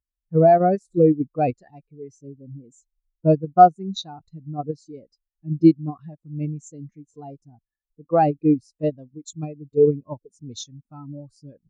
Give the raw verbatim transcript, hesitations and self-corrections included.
Her arrows flew with greater accuracy than his, though the buzzing shaft had not as yet, and did not have for many centuries later, the grey goose feather which made the doing of its mission far more certain.